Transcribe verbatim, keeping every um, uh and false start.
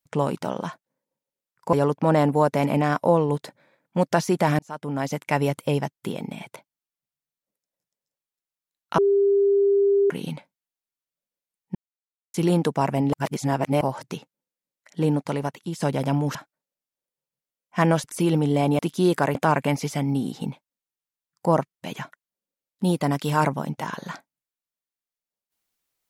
Kloitolla. Ko ei ollut moneen vuoteen enää ollut, mutta sitähän satunnaiset kävijät eivät tienneet. A**riin. Lintuparven lähdisnävät ne kohti. Linnut olivat isoja ja musta. Hän nosti silmilleen ja kiikari tarkensi sen niihin. Korppeja. Niitä näki harvoin täällä.